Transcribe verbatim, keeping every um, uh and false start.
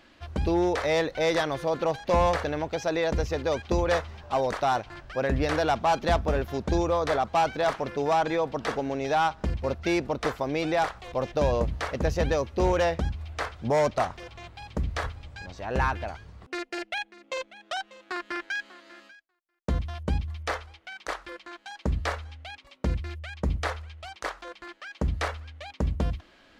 Tú, él, ella, nosotros, todos tenemos que salir este siete de octubre a votar por el bien de la patria, por el futuro de la patria, por tu barrio, por tu comunidad, por ti, por tu familia, por todo. Este siete de octubre, vota. No seas lacra.